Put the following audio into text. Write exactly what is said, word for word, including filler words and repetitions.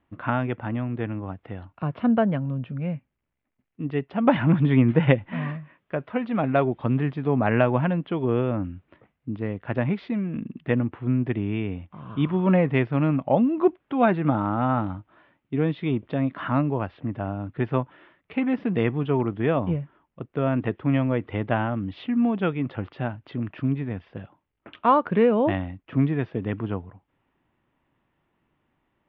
강하게 반영되는 것 같아요. 아, 찬반 양론 중에? 이제 찬반 양론 중인데 어. 그러니까 털지 말라고 건들지도 말라고 하는 쪽은 이제 가장 핵심되는 부분들이 아. 이 부분에 대해서는 언급도 하지 마. 이런 식의 입장이 강한 것 같습니다. 그래서 케이비에스 내부적으로도요. 예. 어떠한 대통령과의 대담, 실무적인 절차 지금 중지됐어요. 아, 그래요? 네, 중지됐어요. 내부적으로.